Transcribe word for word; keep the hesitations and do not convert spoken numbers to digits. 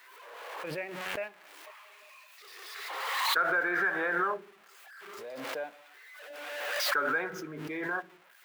Presente. Caldarese Agnello. Presente. Calvenzi Michele.